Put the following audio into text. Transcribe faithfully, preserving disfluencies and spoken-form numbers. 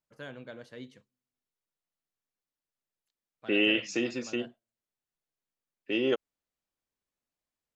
persona nunca lo haya dicho. Para sí, sí, sí, sí. Sí,